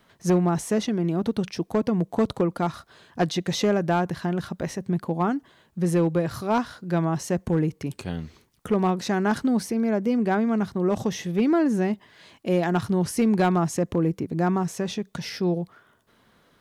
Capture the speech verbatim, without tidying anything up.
זהו מעשה שמניעות אותו תשוקות עמוקות כל כך, עד שקשה לדעת היכן לחפש את מקורן, וזהו בהכרח גם מעשה פוליטי. כן. כלומר, כשאנחנו עושים ילדים, גם אם אנחנו לא חושבים על זה, אנחנו עושים גם מעשה פוליטי, וגם מעשה שקשור